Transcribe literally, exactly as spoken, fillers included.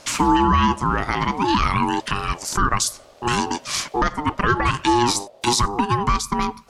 Freeway through Holiday and we can't first. Maybe, but the problem is, it's a big investment.